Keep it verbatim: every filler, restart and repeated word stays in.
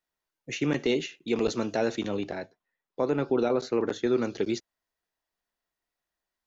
Així mateix, i amb l'esmentada finalitat, poden acordar la celebració d'una entrevista telefònica.